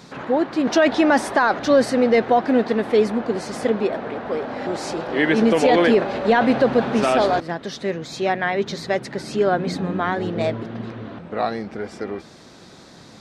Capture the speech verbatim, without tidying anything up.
Putin, čovjek ima stav. Čula sam i da je pokrenuto na Facebooku da se Srbija pripoji Rusiji. Inicijativa. Ja bi to potpisala. Zašto? Zato što je Rusija najveća svetska sila, mi smo mali i nebitni. Brani interese Rusije.